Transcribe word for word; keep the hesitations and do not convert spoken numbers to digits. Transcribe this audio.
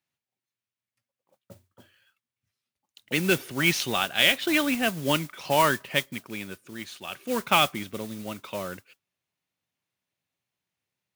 In the three slot, I actually only have one card technically in the three slot. Four copies, but only one card.